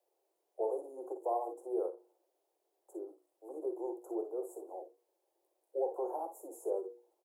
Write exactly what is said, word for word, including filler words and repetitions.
Or maybe you could volunteer to lead a group to a nursing home. Or perhaps, he said,